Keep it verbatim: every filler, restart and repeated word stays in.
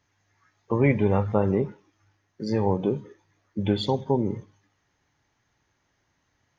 Rue de la Vallée, zéro deux, deux cents Pommier